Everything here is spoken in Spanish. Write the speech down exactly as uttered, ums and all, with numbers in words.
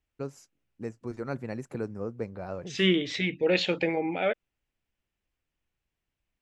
Los, les pusieron al final es que los nuevos Vengadores. Sí, sí, por eso tengo. A ver,